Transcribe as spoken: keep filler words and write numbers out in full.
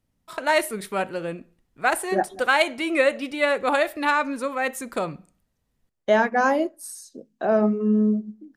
Leistungssportlerin. Was sind ja. drei Dinge, die dir geholfen haben, so weit zu kommen? Ehrgeiz, ähm,